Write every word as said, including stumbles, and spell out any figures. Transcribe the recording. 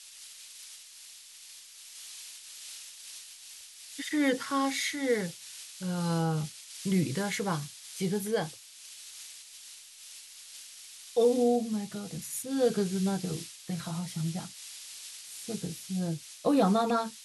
就是她是呃女的是吧？几个字？Oh my god，四个字那就得好好想想。四个字，欧阳娜娜。